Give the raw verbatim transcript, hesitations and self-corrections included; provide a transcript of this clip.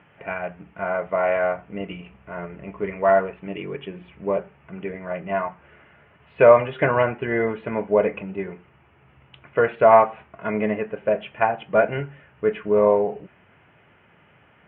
pad uh, via MIDI, um, including wireless MIDI, which is what I'm doing right now. So I'm just going to run through some of what it can do. First off, I'm going to hit the Fetch Patch button, which will